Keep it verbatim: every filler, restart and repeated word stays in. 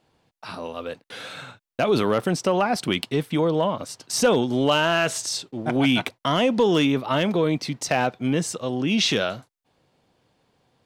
I love it. That was a reference to last week, if you're lost. So last week, I believe I'm going to tap Miss Alicia